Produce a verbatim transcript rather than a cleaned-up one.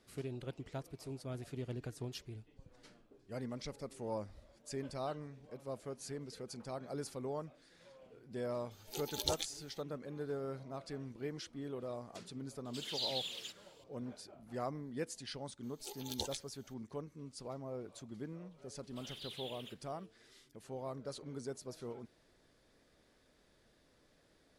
für den dritten Platz bzw. für die Relegationsspiele? Ja, die Mannschaft hat vor zehn Tagen, etwa vierzehn bis vierzehn Tagen, alles verloren. Der vierte Platz stand am Ende de, nach dem Bremen-Spiel oder zumindest dann am Mittwoch auch. Und wir haben jetzt die Chance genutzt, das, was wir tun konnten, zweimal zu gewinnen. Das hat die Mannschaft hervorragend getan. Hervorragend das umgesetzt, was wir uns